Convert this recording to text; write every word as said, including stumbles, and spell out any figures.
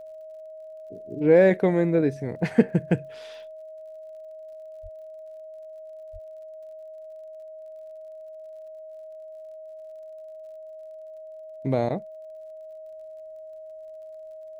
Recomendadísimo. Va.